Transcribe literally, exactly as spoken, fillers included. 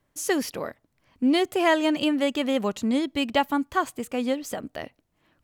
Zoo Store. Nu till helgen inviger vi vårt nybyggda fantastiska djurcenter.